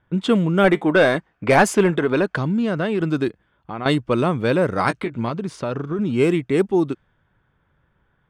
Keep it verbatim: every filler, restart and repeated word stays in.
கொஞ்சம் முன்னாடி கூட கேஸ் சிலிண்டர் விலை கம்மியா தான் இருந்தது. ஆனா இப்பல்லாம் விலை ராக்கெட் மாதிரி சர்ருன்னு ஏறிட்டே போகுது.